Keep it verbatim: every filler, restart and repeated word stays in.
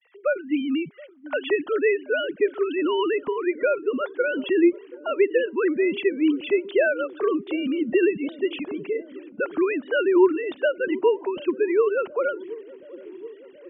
Spardini, a centrodestra anche Frosinone con Riccardo Mastrangeli, a Viterbo invece vince Chiara Frontini delle liste civiche. L'affluenza alle urne è stata di poco superiore al quaranta.